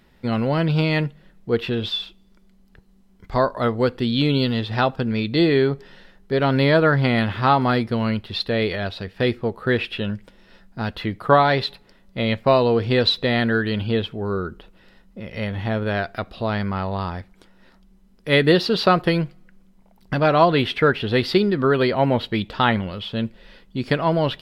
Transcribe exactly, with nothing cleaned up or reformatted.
on one hand, which is part of what the union is helping me do, but on the other hand, how am I going to stay as a faithful Christian uh, to Christ and follow His standard and His word and have that apply in my life? And this is something about all these churches. They seem to really almost be timeless, and you can almost